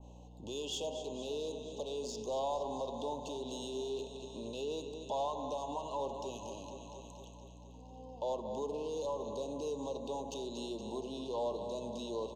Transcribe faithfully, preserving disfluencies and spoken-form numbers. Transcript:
बेशक नेक परहेज़गार मर्दों के लिए नेक पाक दामन औरतें हैं, और बुरे और गंदे मर्दों के लिए बुरी और गंदी औरतें।